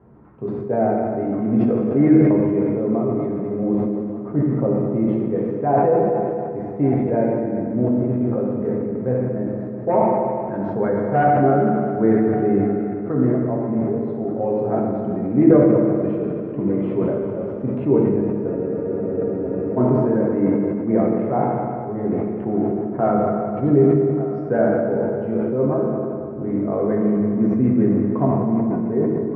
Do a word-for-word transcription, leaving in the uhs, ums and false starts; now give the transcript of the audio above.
to start the initial phase of geothermal, which is the most critical stage to get started, the stage that is most difficult to get investments for. And so I partnered with the Premier of Leaders, who also happens to be the leader of the opposition, to make sure that we have secured the necessary. I want to say that the, we are on track really to have drilling start for geothermal. We are already receiving companies and bids.